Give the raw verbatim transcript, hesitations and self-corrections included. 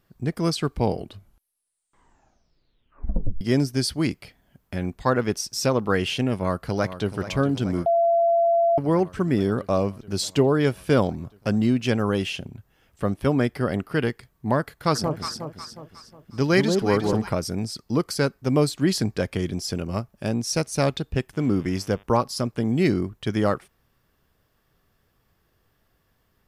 Nicholas Rapold begins this week, and part of its celebration of our collective, our collective return to movie, the world premiere of The Story of Film, A New Generation, from filmmaker and critic Mark Cousins. The latest work from Cousins looks at the most recent decade in cinema and sets out to pick the movies that brought something new to the art.